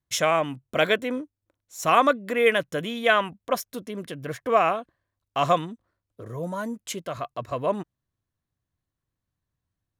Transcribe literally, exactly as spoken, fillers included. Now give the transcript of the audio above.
तेषां प्रगतिं, सामग्र्येण तदीयां प्रस्तुतिं च दृष्ट्वा अहं रोमाञ्चितः अभवम्।